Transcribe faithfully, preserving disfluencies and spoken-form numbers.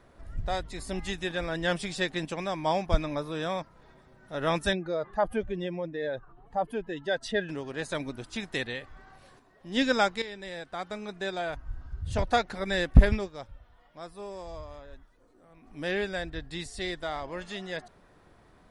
다 직심지들이랑 냠식 쉐킨 쪽나 마음 받는 거서요. 랑쟁가 탑주그 님인데 탑주때 이제 체르노 그랬음 것도 찍대래. 니글라게네 다른 것들라 쇼타크네 팸노가 맞아 메릴랜드 디씨다 버지니아